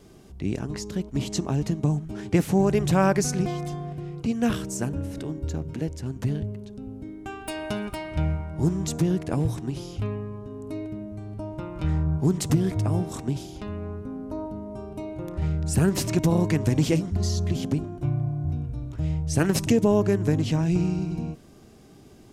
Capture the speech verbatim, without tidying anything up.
Die Angst trägt mich zum alten Baum, der vor dem Tageslicht die Nacht sanft unter Blättern birgt. Und birgt auch mich, und birgt auch mich. Sanft geborgen, wenn ich ängstlich bin, sanft geborgen, wenn ich ein